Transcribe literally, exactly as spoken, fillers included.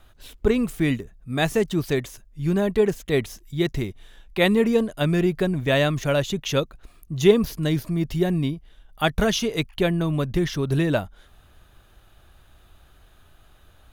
Springfield, Massachusetts, United states येथे Canadian American व्यायामशाळा शिक्षक जेम्स नैस्मिथ यांनी अठराशे एक्क्याण्णऊ मध्ये शोधलेला